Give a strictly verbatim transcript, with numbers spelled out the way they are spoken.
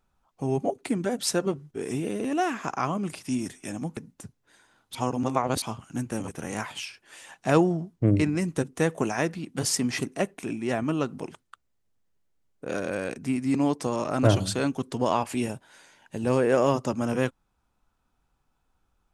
هو ممكن بقى بسبب هي هي لها عوامل كتير، يعني ممكن سبحان الله بصحى ان انت ما بتريحش، او مم. ان انت بتاكل عادي بس مش الاكل اللي يعمل لك بلك. آه، دي دي نقطة انا فاهمك. شخصيا كنت بقع فيها، اللي هو ايه، اه طب ما انا باكل